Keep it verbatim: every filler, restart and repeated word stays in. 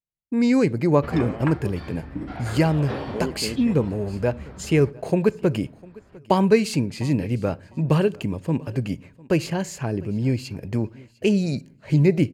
ꯃꯤꯑꯣꯏꯕꯒꯤ ꯋꯥꯈꯜꯂꯣꯟ ꯑꯃꯠꯇ ꯂꯩꯇꯅ ꯌꯥꯝꯅ ꯇꯛꯁꯤꯟꯕ ꯃꯑꯣꯡꯗ ꯁꯦꯜ ꯈꯣꯝꯒꯠꯄꯒꯤ ꯄꯥꯝꯕꯩꯁꯤꯡ ꯁꯤꯖꯤꯟꯅꯔꯤꯕ ꯚꯥꯔꯠꯀꯤ ꯃꯐꯝ ꯑꯗꯨꯒꯤ ꯄꯩꯁꯥ ꯁꯥꯜꯂꯤꯕ ꯃꯤꯑꯣꯏꯁꯤꯡ ꯑꯗꯨ ꯑꯩ ꯍꯩꯅꯗꯦ꯫